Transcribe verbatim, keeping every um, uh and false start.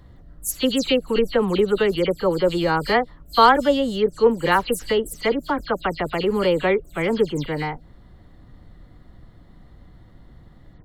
சிகிச்சை குறித்த முடிவுகள் எடுக்க உதவியாக பார்வையை ஈர்க்கும் கிராபிக்ஸை சரிபார்க்கப்பட்ட படிமுறைகள் வழங்குகின்றன.